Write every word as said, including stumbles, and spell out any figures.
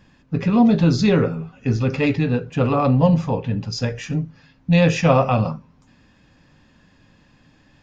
The kilometer zero is located at Jalan Montfort intersection near Shah Alam.